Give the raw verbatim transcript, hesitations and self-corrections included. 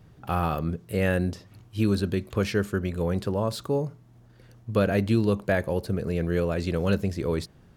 Um, and he was a big pusher for me going to law school. But I do look back ultimately and realize, you know, one of the things he always